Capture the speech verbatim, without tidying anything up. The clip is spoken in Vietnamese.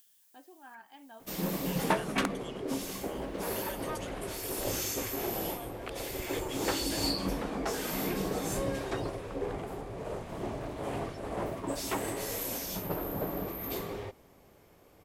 Nói chung là em nấu